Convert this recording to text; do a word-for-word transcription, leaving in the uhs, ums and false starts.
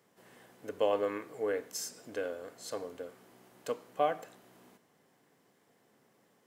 the bottom with the some of the top part.